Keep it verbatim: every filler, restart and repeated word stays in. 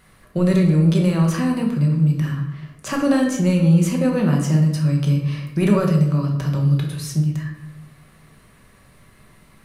오늘은 용기 내어 사연을 보내봅니다. 차분한 진행이 새벽을 맞이하는 저에게 위로가 되는 것 같아 너무도 좋습니다.